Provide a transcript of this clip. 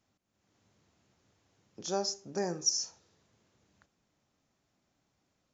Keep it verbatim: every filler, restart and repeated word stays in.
джаст дэнс